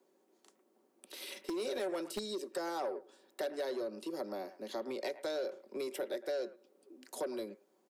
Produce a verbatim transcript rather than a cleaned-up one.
ทีนี้ในวันที่ยี่สิบเก้ากันยายนที่ผ่านมานะครับมีแอคเตอร์มี threat actor คนหนึ่ง